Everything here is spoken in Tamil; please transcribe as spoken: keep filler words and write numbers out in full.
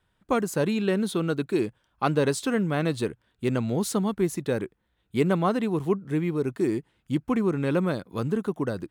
சாப்பாடு சரியில்லனு சொன்னதுக்கு அந்த ரெஸ்டாரன்ட் மேனேஜர் என்ன மோசமா பேசிட்டாரு. என்ன மாதிரி ஒரு ஃபுட் ரிவ்யுவருக்கு இப்படி ஒரு நிலைமை வந்திருக்கக் கூடாது.